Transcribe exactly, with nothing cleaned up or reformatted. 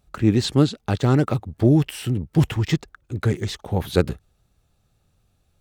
کرٛیٖلس منٛز اچانک اکھ بھوٗت سُند بُتھ وُچھِتھ گٔیہ أسۍ خوفزدٕ۔